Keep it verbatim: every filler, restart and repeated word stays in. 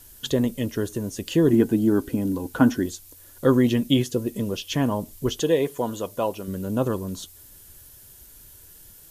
standing interest in the security of the European Low Countries, a region east of the English Channel, which today forms up Belgium and the Netherlands.